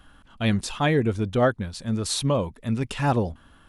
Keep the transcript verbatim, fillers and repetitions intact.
I am tired of the darkness and the smoke and the cattle.